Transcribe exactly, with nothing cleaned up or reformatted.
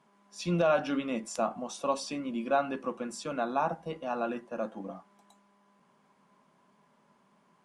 Sin dalla giovinezza mostrò segni di grande propensione all'arte e alla letteratura.